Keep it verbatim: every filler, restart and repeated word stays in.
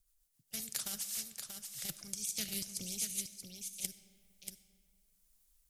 Pencroff, Pencroff, répondit Cyrus Smith, Cyrus Smith.